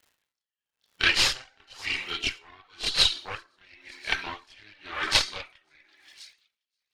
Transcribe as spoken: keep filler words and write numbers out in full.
They seem the Geronists right-wing and Montagnards left-wing.